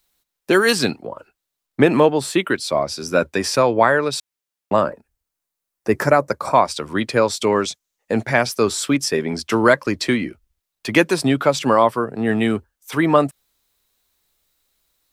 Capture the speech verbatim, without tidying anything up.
There isn't one. Mint Mobile's secret sauce is that they sell wireless online. They cut out the cost of retail stores and pass those sweet savings directly to you. To get this new customer offer and your new three-month